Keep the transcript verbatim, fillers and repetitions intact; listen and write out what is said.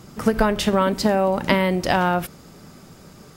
Click on Toronto and uh,